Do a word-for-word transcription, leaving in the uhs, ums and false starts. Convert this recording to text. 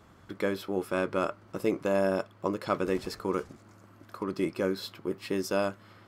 Ghost Warfare, but I think they're on the cover they just called it Call of Duty Ghost, which is uh,